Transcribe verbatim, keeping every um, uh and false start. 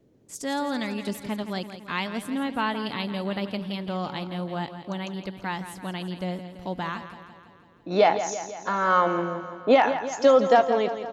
still? And are you just kind of like, I listen to my body, I know what I can handle, I know what when I need to press, when I need to pull back? Yes. Um, yeah, still definitely